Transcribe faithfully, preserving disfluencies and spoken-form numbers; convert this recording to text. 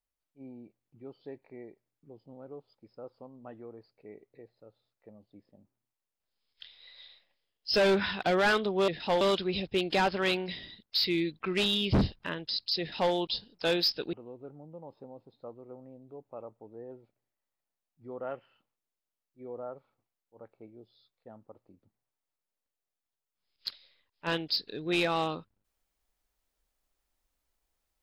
Y yo sé que los números quizás son mayores que esas que nos dicen. So around the world we have been gathering to grieve and to hold those that we... Alrededor del mundo nos hemos estado reuniendo para poder llorar y orar por aquellos que han partido. And we are